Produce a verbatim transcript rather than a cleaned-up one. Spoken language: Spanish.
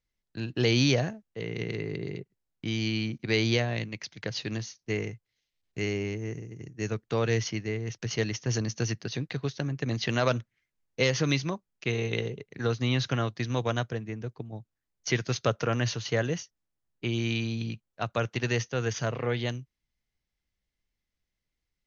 l- leía eh, y veía en explicaciones de, de, de doctores y de especialistas en esta situación que justamente mencionaban eso mismo, que los niños con autismo van aprendiendo como ciertos patrones sociales y a partir de esto desarrollan